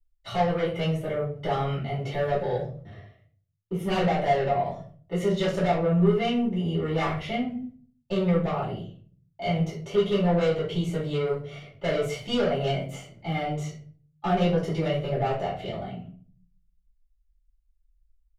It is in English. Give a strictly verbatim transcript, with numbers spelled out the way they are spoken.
tolerate things that are dumb and terrible. It's not about that at all. This is just about removing the reaction in your body and taking away the piece of you that is feeling it and unable to do anything about that feeling.